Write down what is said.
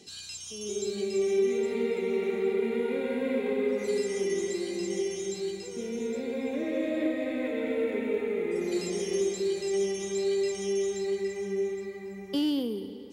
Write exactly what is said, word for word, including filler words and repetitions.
E